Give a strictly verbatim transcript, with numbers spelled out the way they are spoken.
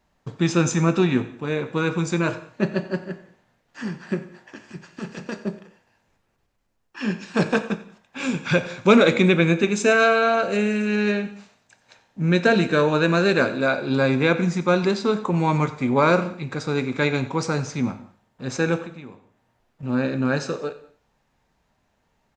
Los pisos encima tuyo, puede, puede funcionar. Bueno, es que independiente que sea eh, metálica o de madera, la, la idea principal de eso es como amortiguar en caso de que caigan cosas encima. Ese es el objetivo. No es, no es eso.